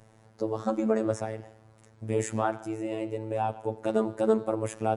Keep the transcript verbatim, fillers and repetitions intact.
तो वहाँ भी बड़े मसाइल हैं, बेशुमार चीज़ें हैं जिनमें आपको कदम कदम पर मुश्किलात